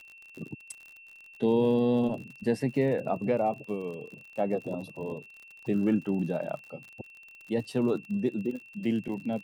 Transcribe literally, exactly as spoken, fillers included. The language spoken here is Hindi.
तो जैसे कि अगर आप क्या कहते हैं उसको, दिल विल टूट जाए आपका, या चलो दिल दिल दिल टूटना